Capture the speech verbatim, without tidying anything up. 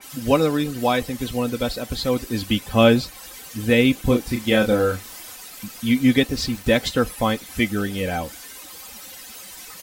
one of the reasons why I think this is one of the best episodes is because they put together, you, you get to see Dexter fi- figuring it out.